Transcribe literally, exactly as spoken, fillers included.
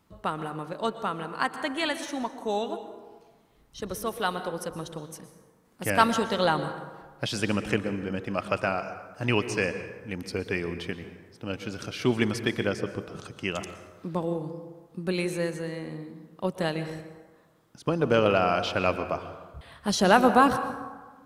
עוד פעם למה ועוד פעם למה. אתה תגיע לאיזשהו מקור, שבסוף למה אתה רוצה את מה שאתה רוצה. אז כן. כמה שיותר למה. אז שזה גם מתחיל גם באמת עם ההחלטה, אני רוצה למצוא את הייעוד שלי. זאת אומרת שזה חשוב לי מספיק כדי לעשות פה את החקירה. ברור. בלי זה זה עוד תהליך. אז בואי נדבר על השלב הבא. השלב הבא